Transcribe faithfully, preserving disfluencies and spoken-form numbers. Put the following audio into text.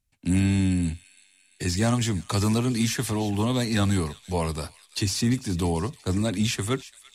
Hmm. Ezgi Hanımcığım, kadınların iyi şoför olduğuna ben inanıyorum bu arada. Kesinlikle doğru. Kadınlar iyi şoför.